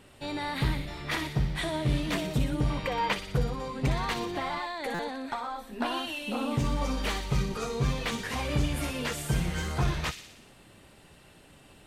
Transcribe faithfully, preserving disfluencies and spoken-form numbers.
In a hot, hot hurry, you gotta go now, back up off me. Oh, got them going crazy.